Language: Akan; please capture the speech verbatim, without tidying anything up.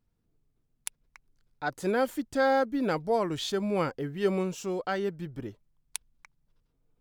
Atena fitaa bi na bɔɔlo hyɛ mu a ewiem nso ayɛ bibire.